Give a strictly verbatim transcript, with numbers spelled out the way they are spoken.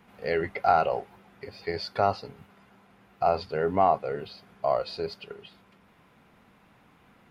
Eric Idle is his cousin, as their mothers are sisters.